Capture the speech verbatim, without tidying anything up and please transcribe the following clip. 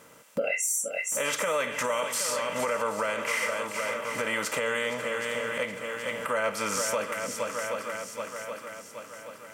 Nice, nice. And it just kind of like drops whatever wrench that he was carrying and, and grabs his like like like